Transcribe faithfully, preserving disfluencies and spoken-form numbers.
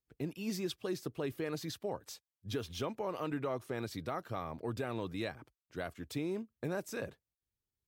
and easiest place to play fantasy sports. Just jump on underdog fantasy dot com or download the app, draft your team, and that's it.